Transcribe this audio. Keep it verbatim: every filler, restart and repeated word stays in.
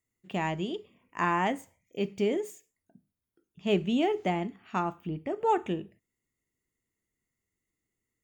carry as it is heavier than half liter bottle.